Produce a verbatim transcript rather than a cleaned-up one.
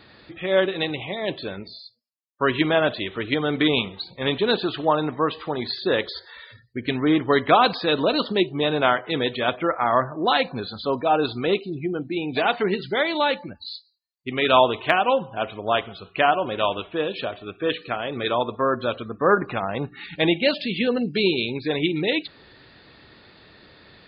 prepared an inheritance for humanity, for human beings. And in Genesis one, in verse twenty-six, we can read where God said, "Let us make men in our image after our likeness." And so God is making human beings after His very likeness. He made all the cattle after the likeness of cattle, made all the fish after the fish kind, made all the birds after the bird kind. And He gets to human beings and He makes